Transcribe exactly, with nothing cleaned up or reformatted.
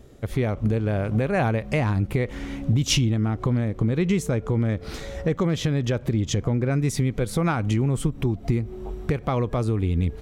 Del, del Reale e anche di cinema come, come regista e come, e come sceneggiatrice, con grandissimi personaggi, uno su tutti Pierpaolo Pasolini.